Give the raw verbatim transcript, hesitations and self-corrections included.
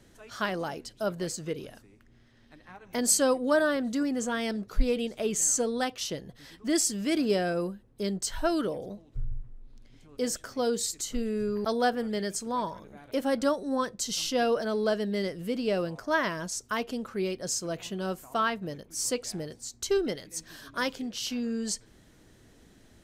highlight of this video. And so what I'm doing is I am creating a selection. This video in total is close to eleven minutes long. If I don't want to show an eleven minute video in class, I can create a selection of five minutes, six minutes, two minutes. I can choose